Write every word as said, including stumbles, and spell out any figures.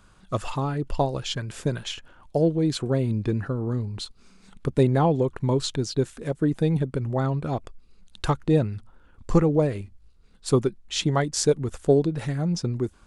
of high polish and finish, always reigned in her rooms, but they now looked most as if everything had been wound up, tucked in, put away, so that she might sit with folded hands and with